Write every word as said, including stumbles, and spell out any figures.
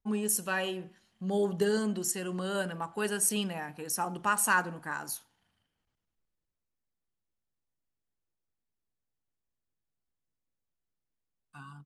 como isso vai moldando o ser humano, uma coisa assim, né? Que eles falam do passado, no caso. Ah.